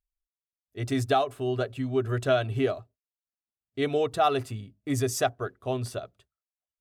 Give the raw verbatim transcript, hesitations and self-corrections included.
It is doubtful that you would return here. Immortality is a separate concept.